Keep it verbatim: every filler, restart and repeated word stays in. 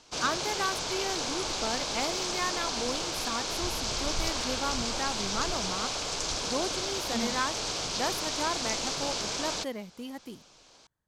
આંતરરાષ્ટ્રીય રૂટ પર એર ઇન્ડિયાના બોઇંગ સાતસો સિત્યોતેર જેવા મોટા વિમાનોમાં રોજની સરેરાશ દસ હજાર બેઠકો ઉપલબ્ધ રહેતી હતી.